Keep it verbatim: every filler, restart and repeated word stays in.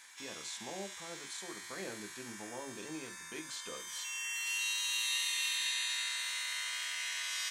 He had a small private sort of brand that didn't belong to any of the big studs.